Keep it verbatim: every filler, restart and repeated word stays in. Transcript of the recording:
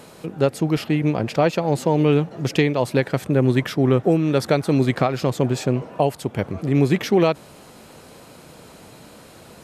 dazu geschrieben, ein Streicherensemble, bestehend aus Lehrkräften der Musikschule, um das Ganze musikalisch noch so ein bisschen aufzupeppen. Die Musikschule hat